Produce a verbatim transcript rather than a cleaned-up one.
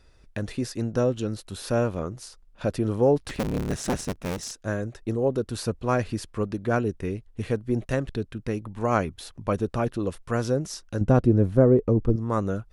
and his indulgence to servants had involved him in necessities, and, in order to supply his prodigality, he had been tempted to take bribes by the title of presents, and that in a very open manner,